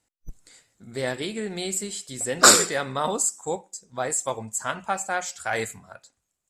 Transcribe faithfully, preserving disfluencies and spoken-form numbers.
Wer regelmäßig die Sendung der Maus guckt, weiß, warum Zahnpasta Streifen hat.